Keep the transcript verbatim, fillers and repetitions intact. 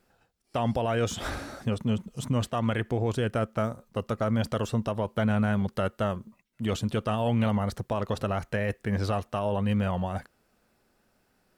Tampala, jos, jos, jos, jos Tammeri puhuu siitä, että totta kai mestaruus on tavoitteena ja näin, mutta että jos nyt jotain ongelmaa näistä palkoista lähtee etsiä, niin se saattaa olla nimenomaan